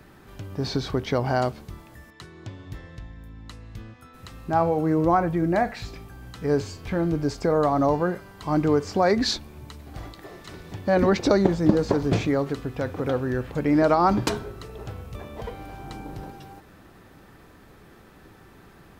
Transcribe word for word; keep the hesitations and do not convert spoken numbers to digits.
this is what you'll have. Now what we want to do next is turn the distiller on over onto its legs. And we're still using this as a shield to protect whatever you're putting it on.